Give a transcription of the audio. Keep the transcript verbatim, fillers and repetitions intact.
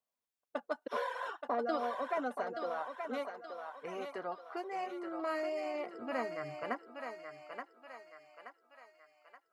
あの、岡野さんとはね、えっと、ろくねんまえぐらいなのかなぐらいなのかなぐらいなのかな